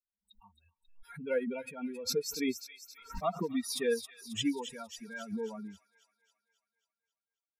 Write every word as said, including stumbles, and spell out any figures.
Drahí bratia a milé sestry, ako by ste v živote asi reagovali,